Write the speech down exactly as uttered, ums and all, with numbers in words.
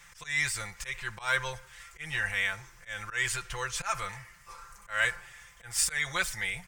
please, and take your Bible in your hand and raise it towards heaven, all right, and say with me,